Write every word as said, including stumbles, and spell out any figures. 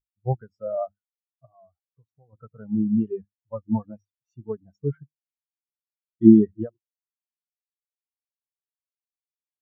Бога за а, то слово, которое мы имели возможность сегодня слышать. И я